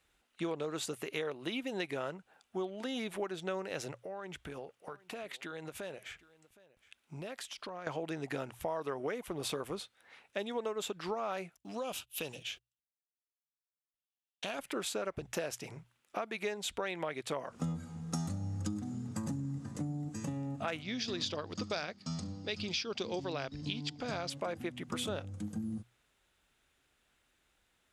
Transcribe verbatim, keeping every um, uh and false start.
You will notice that the air leaving the gun will leave what is known as an orange peel or texture in the finish. Next, try holding the gun farther away from the surface, and you will notice a dry, rough finish. After setup and testing, I begin spraying my guitar. I usually start with the back, making sure to overlap each pass by fifty percent.